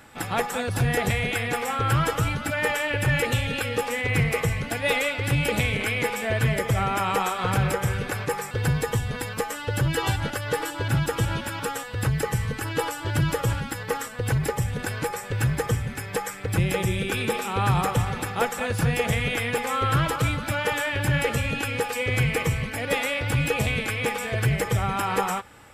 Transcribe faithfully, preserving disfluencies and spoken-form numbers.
हट से वाजिब नहीं से रेखी है दरकार। तेरी आ हट से वाजिब नहीं से रेखी है दरकार।